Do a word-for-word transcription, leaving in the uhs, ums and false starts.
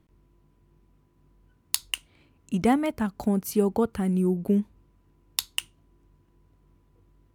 Ìdá mẹ́ta kan ti ọgọ́ta ní ogún.